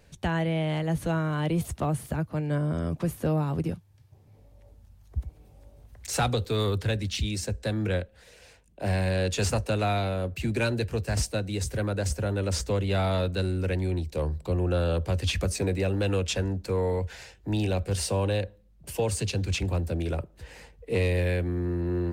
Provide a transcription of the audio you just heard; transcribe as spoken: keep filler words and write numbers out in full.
ascoltare la sua risposta con uh, questo audio. Sabato tredici settembre eh, c'è stata la più grande protesta di estrema destra nella storia del Regno Unito, con una partecipazione di almeno centomila persone, forse centocinquantamila. E, um,